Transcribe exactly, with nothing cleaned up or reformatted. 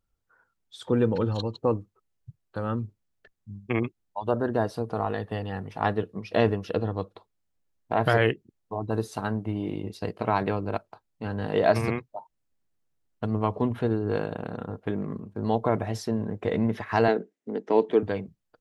بس كل ما اقولها بطل. تمام. مم. الموضوع بيرجع يسيطر عليا تاني، يعني مش قادر مش قادر مش قادر ابطل. مش عارف إذا أي. الموضوع ده لسه عندي سيطرة عليه ولا لأ. يعني يأست. مم. لما بكون في ال- في الم- في الموقع بحس إن كأني في حالة من التوتر دايما.